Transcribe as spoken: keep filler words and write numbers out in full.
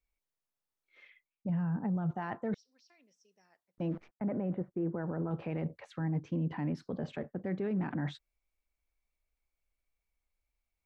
Yeah, I love that. There's, we're starting to see that, I think, and it may just be where we're located because we're in a teeny tiny school district, but they're doing that in our